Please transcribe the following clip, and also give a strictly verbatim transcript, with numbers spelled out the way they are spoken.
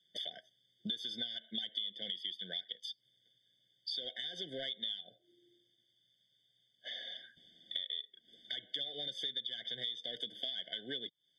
five. This is not Mike D'Antoni's Houston Rockets. So as of right now, I don't want to say that Jackson Hayes starts at the five. I really